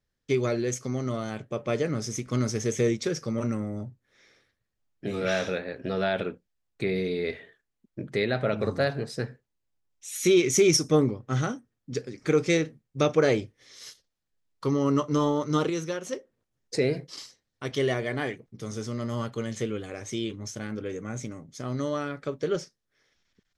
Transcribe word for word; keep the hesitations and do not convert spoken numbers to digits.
que igual es como no dar papaya, no sé si conoces ese dicho, es como no, No eh, dar, eh, no dar que tela para no. cortar, no sé. Sí, sí, supongo, ajá, yo creo que va por ahí, como no, no, no arriesgarse Sí, a que le hagan algo, entonces uno no va con el celular así, mostrándolo y demás, sino, o sea, uno va cauteloso.